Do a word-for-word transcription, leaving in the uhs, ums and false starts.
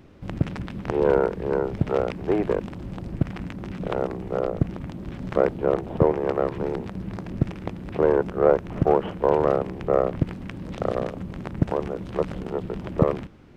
is uh, needed. And uh, by Johnsonian, I mean clear, direct, forceful, and uh, uh, one that looks as if it's done